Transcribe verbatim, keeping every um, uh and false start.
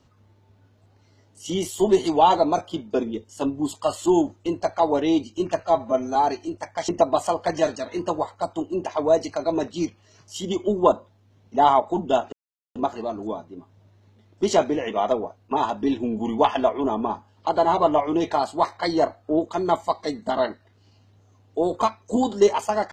si subaxi waaga markii bariya sambuus qasoow inta ka wareeji inta ka ballaari inta ka inta basal ka jarjar inta wax ka tun inta xawaaji kaga majiir sidii u wad ilaaha qudda maghrib lagu waadima bisha bil cibaada waa ma aha bil hunguri wax la cuna ma hadana haba la cunay kaas wax ka yar oo ka nafaqay daran oo ka quud le asaga